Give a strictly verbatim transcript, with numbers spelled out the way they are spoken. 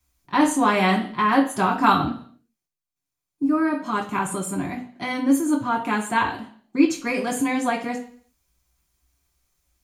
S Y N ads dot com. You're a podcast listener, and this is a podcast ad. Reach great listeners like yours.